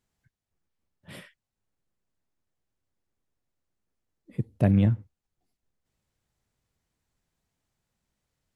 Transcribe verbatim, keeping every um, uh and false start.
التانية.